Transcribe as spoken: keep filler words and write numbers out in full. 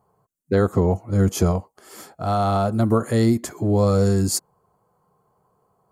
They're cool. They're chill. Uh, number eight was